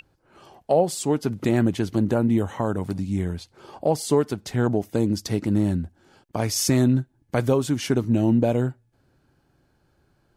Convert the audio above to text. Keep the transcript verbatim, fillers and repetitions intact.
All sorts of damage has been done to your heart over the years. All sorts of terrible things taken in. By sin, by those who should have known better.